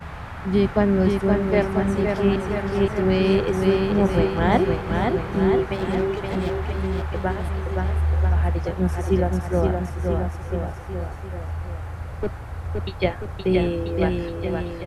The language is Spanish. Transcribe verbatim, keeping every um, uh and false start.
Yo cuando estuve enferma, así que, que estuve, estuve como re mal, re mal, mal, me dijeron que tenía que bajar, bajar, bajar, y ya no sé si lo has probado, y ya, de, de, de,